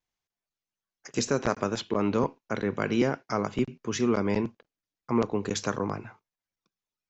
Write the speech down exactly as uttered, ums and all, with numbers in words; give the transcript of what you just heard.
Aquesta etapa d'esplendor arribaria a la fi possiblement amb la conquesta romana.